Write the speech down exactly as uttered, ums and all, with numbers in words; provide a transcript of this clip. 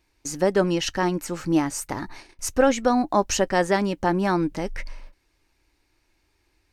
Zwe do mieszkańców miasta z prośbą o przekazanie pamiątek